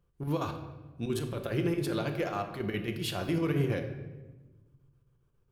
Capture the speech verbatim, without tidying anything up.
واہ! مجھے پتہ ہی نہیں چلا کہ آپ کے بیٹے کی شادی ہو رہی ہے!